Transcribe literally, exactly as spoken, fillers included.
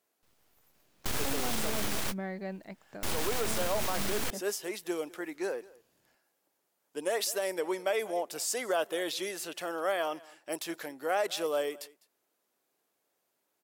American actor. So we would say, oh my goodness, this, he's doing pretty good. The next thing that we may want to see right there is Jesus to turn around and to congratulate